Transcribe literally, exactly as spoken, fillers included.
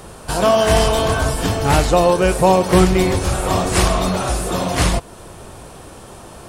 عذاب پاک کنی